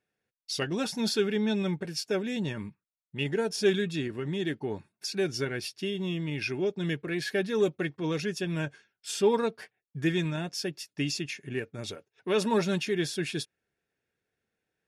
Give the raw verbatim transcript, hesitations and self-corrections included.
Согласно современным представлениям, миграция людей в Америку вслед за растениями и животными происходила предположительно сорок-двенадцать тысяч лет назад. Возможно, через существование